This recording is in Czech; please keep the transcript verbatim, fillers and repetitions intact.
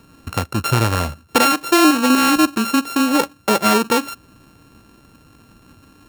Taky červená. Práce novináře píšícího o autech